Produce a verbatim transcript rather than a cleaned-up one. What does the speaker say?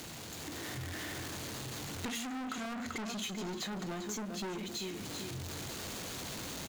Пришел крах тысяча девятьсот двадцать девять.